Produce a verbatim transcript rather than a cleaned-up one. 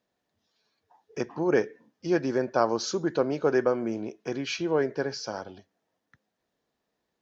Eppure, io diventavo subito amico dei bambini e riuscivo a interessarli.